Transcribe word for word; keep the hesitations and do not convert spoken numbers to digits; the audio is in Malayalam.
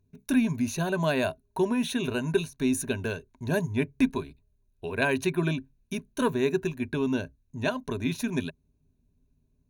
ഇത്രയും വിശാലമായ കൊമേഷ്യൽ റെന്റൽ സ്പേസ് കണ്ട് ഞാൻ ഞെട്ടിപ്പോയി. ഒരാഴ്ചയ്ക്കുള്ളിൽ ഇത്ര വേഗത്തിൽ കിട്ടുമെന്ന് ഞാൻ പ്രതീക്ഷിച്ചിരുന്നില്ല.